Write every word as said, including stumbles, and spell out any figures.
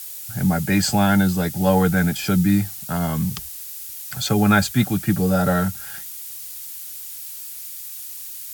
and my baseline is like lower than it should be. Um, so when I speak with people that are